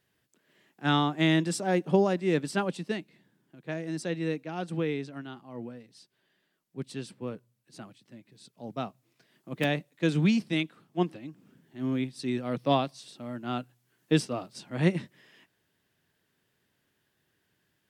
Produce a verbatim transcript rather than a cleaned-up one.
Uh, and this whole idea of it's not what you think, okay? And this idea that God's ways are not our ways, which is what it's not what you think is all about, okay? Because we think one thing, and we see our thoughts are not his thoughts, right?